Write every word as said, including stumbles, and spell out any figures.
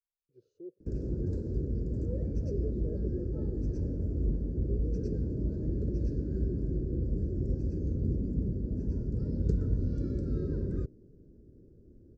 de soco.